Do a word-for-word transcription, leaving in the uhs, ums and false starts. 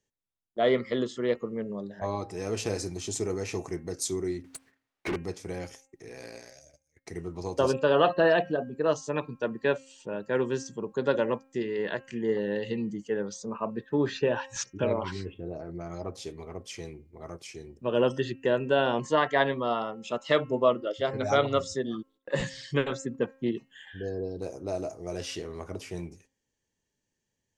لاي محل سوري ياكل منه ولا حاجه. اه يا باشا، سندوتش سوري يا باشا، وكريبات سوري، كريبات فراخ، آه، كريبات طب بطاطس. انت جربت اي اكل قبل كده؟ اصل انا كنت قبل كده في كايرو فيستيفال وكده، جربت اكل هندي كده بس ما حبيتهوش يعني لا يا الصراحه. باشا، لا ما جربتش ما جربتش هند ما جربتش هند. ما جربتش الكلام ده، انصحك يعني ما مش هتحبه برضه عشان احنا يا فاهم عم، نفس ال... نفس التفكير. لا لا لا لا لا، معلش ما جربتش هند.